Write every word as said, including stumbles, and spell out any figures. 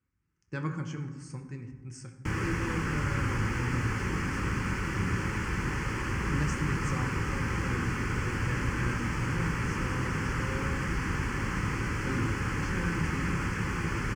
Det var kanskje morsomt i nitten sytti. Nesten litt sånn